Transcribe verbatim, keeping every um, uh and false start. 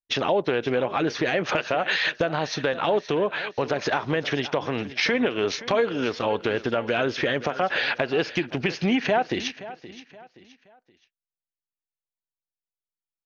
ich ein Auto hätte, wäre doch alles viel einfacher. Dann hast du dein Auto und sagst, ach Mensch, wenn ich doch ein schöneres, teureres Auto hätte, dann wäre alles viel einfacher. Also es gibt, du bist nie fertig.